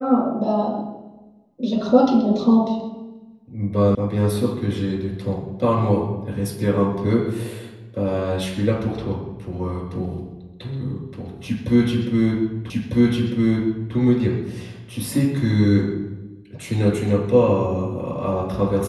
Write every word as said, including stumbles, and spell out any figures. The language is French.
Ah, bah, je crois qu'il me trompe. Bah, bien sûr que j'ai du temps. Parle-moi, respire un peu. Bah, je suis là pour toi, pour, euh, pour te, pour, tu peux, tu peux, tu peux, tu peux tout me dire. Tu sais que tu n'as, tu n'as pas à, à traverser